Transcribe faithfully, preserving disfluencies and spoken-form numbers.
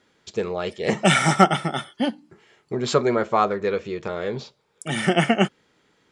just didn't like it. Which is something my father did a few times.